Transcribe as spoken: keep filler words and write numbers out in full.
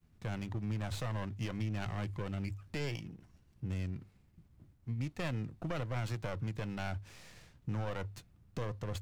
niin kuin minä sanon ja minä aikoinani tein, niin miten, kuvaile vähän sitä, että miten nämä nuoret toivottavasti